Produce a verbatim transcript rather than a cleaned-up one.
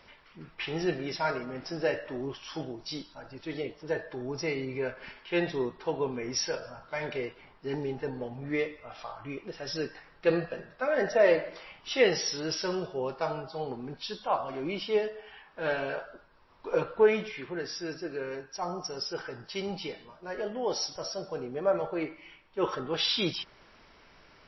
平日弥撒里面正在读出谷记啊，就最近正在读这一个天主透过梅瑟啊颁给人民的盟约啊法律，那才是根本。当然在现实生活当中，我们知道有一些呃呃规矩或者是这个章则是很精简嘛，那要落实到生活里面，慢慢会有很多细节。